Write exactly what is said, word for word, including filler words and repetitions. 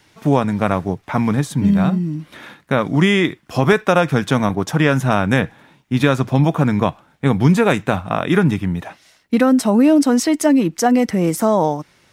보호하는가라고 반문했습니다. 음. 그러니까 우리 법에 따라 결정하고 처리한 사안을 이제 와서 번복하는 거 이거 문제가 있다. 이런 얘기입니다. 이런 정의용 전 실장의 입장에 대해서